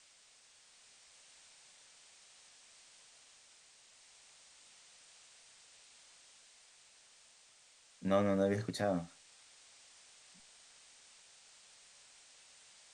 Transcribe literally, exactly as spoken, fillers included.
No, no, no había escuchado.